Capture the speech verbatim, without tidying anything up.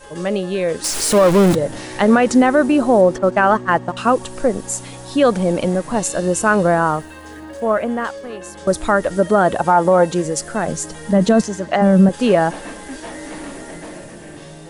many years, sore wounded, and might never be whole till Galahad the Haut Prince healed him in the quest of the Sangreal. For in that place was part of the blood of our Lord Jesus Christ, that Joseph of Arimathea